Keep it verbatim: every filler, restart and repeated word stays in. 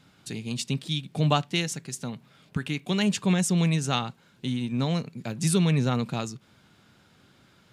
A gente tem que combater essa questão. Porque quando a gente começa a humanizar, e não a desumanizar, no caso,